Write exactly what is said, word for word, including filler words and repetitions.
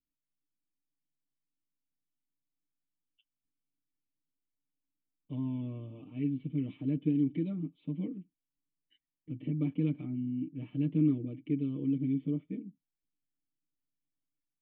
اه، عايز اسافر رحلات يعني وكده سفر. طب تحب احكي لك عن رحلات انا وبعد كده اقول لك انا نفسي اروح فين؟